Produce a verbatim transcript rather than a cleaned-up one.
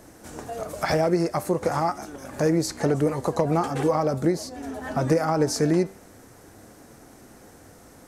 waxyaabihii afurka ahaa qaybihiisa kala duwan oo ka koobnaa hadduu ahaa briis haddii ahaa saliid